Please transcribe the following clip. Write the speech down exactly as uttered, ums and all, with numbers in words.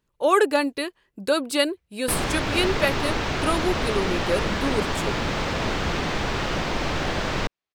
اوٚڑ گنٹہٕ دوبۍجٮ۪ن یُس شُپین پٮ۪ٹھٕ ترٛووُہ کلومیٹر دوٗر چھُ۔